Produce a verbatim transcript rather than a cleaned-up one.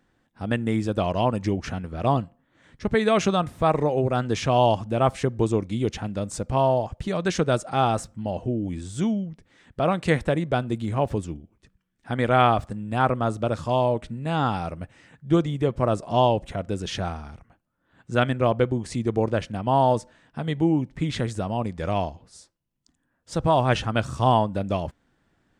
همه نیزداران جوشنوران. چو پیدا شدن فر و اورند شاه، درفش بزرگی و چندان سپاه. پیاده شد از اسب ماهوی زود، بران کهتری بندگی ها فزود. همی رفت نرم از بر خاک نرم، دو دیده پر از آب کرده ز شرم. زمین را ببوسید و بردش نماز، همی بود پیشش زمانی دراز. سپاهش همه خواندند